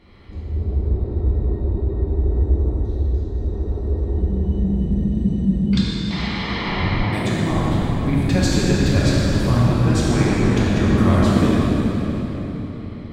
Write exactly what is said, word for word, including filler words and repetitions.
We've tested and tested to find the best way to protect your car's vehicle.